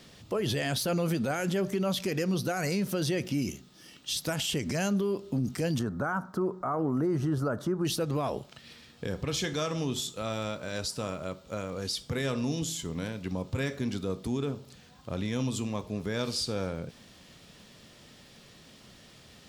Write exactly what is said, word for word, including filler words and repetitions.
Pois é, essa novidade é o que nós queremos dar ênfase aqui. Está chegando um candidato ao Legislativo Estadual. É, para chegarmos a, esta, a, a esse pré-anúncio, né, de uma pré-candidatura, alinhamos uma conversa